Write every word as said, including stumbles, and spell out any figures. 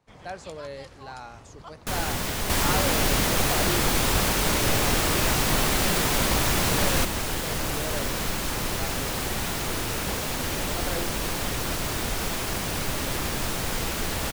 Sobre la supuesta